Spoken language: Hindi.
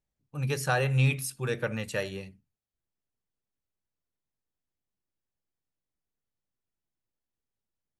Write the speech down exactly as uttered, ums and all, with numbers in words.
उनके सारे नीड्स पूरे करने चाहिए।